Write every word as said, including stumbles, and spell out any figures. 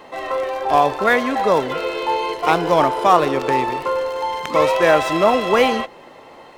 or where you go, I'm gonna follow you, baby, because there's no way